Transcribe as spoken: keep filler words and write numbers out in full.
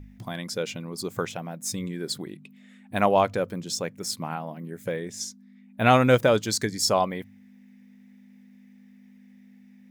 planning session was the first time I'd seen you this week. And I walked up and just like the smile on your face. And I don't know if that was just because you saw me